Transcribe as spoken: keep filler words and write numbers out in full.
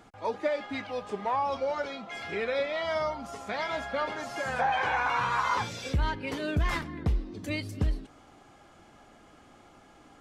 Okay, people, tomorrow morning, ten A M, Santa's coming to town. Rocking around Christmas.